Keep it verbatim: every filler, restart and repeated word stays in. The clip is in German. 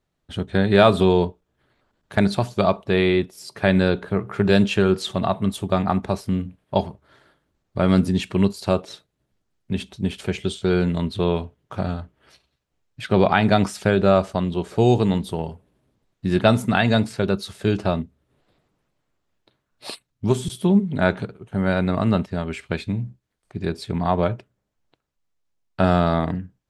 Ist okay. Ja, so keine Software-Updates, keine Cre- Credentials von Admin-Zugang anpassen, auch weil man sie nicht benutzt hat, nicht, nicht verschlüsseln und so. Ke- Ich glaube, Eingangsfelder von so Foren und so, diese ganzen Eingangsfelder zu filtern. Wusstest du? Ja, k- können wir in einem anderen Thema besprechen. Geht jetzt hier um Arbeit. Ähm,